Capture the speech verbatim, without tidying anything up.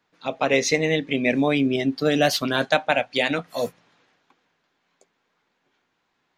Aparecen en el primer movimiento de la Sonata para piano op.